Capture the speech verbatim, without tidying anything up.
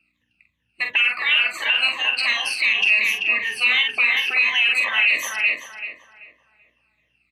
The backgrounds of the hotel stages were designed by a freelance artist.